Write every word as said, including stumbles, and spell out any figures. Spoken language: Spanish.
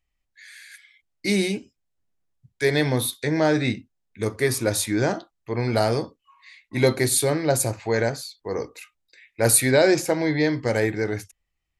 Y tenemos en Madrid lo que es la ciudad, por un lado, y lo que son las afueras, por otro. La ciudad está muy bien para ir de restaurante.